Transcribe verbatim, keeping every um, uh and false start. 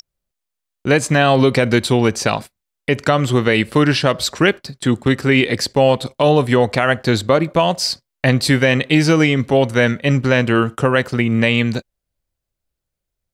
Let's now look at the tool itself. It comes with a Photoshop script to quickly export all of your character's body parts and to then easily import them in Blender correctly named.